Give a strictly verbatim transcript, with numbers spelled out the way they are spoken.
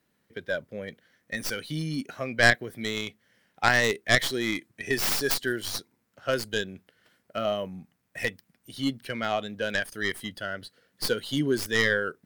at that point. And so he hung back with me. I actually, his sister's husband, um, had, he'd come out and done F three a few times. So he was there